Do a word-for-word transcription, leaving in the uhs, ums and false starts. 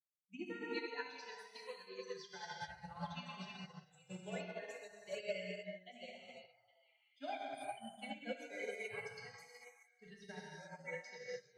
These are the beauty adjectives people use to describe technologies and the Lloyd lives with day in and day out. Join us in scanning those various adjectives to describe your career too.